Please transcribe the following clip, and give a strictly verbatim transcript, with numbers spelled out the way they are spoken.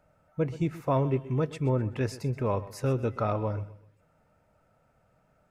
but he found it much more interesting to observe the Kawan.